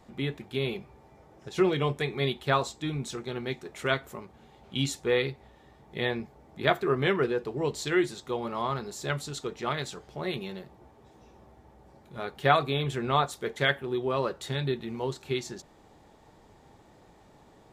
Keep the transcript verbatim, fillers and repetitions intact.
be at the game. I certainly don't think many Cal students are going to make the trek from East Bay. And you have to remember that the World Series is going on and the San Francisco Giants are playing in it. Uh, Cal games are not spectacularly well attended in most cases.